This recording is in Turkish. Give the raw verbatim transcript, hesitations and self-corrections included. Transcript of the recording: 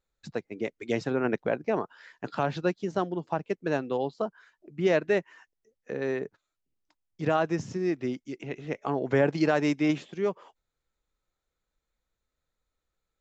işte gençlerden örnek verdik ama yani karşıdaki insan bunu fark etmeden de olsa bir yerde e, iradesini de, yani o verdiği iradeyi değiştiriyor.